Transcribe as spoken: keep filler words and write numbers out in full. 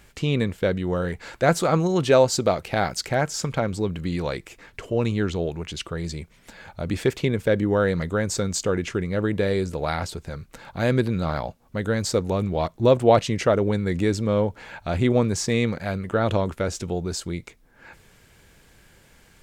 in February. That's what I'm a little jealous about cats. Cats sometimes live to be like twenty years old, which is crazy. I'll be fifteen in February, and my grandson started treating every day as the last with him. I am in denial. My grandson loved, loved watching you try to win the gizmo. Uh, he won the same at Groundhog Festival this week.